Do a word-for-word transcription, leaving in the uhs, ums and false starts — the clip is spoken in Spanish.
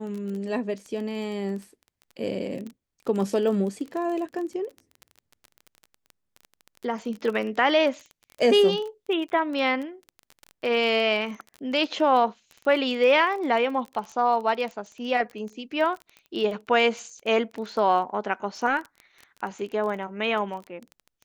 mm, las versiones eh, como solo música de las canciones. Las instrumentales, Eso. sí, sí, también. Eh, de hecho, fue la idea, la habíamos pasado varias así al principio y después él puso otra cosa. Así que bueno, medio como que